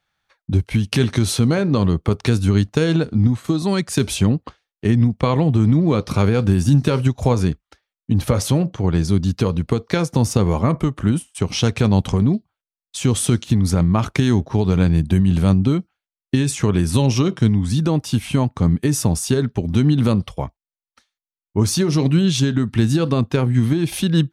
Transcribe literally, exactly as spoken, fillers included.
Depuis quelques semaines, dans le podcast du Retail, nous faisons exception et nous parlons de nous à travers des interviews croisées. Une façon pour les auditeurs du podcast d'en savoir un peu plus sur chacun d'entre nous, sur ce qui nous a marqué au cours de l'année deux mille vingt-deux et sur les enjeux que nous identifions comme essentiels pour deux mille vingt-trois. Aussi aujourd'hui, j'ai le plaisir d'interviewer Philippe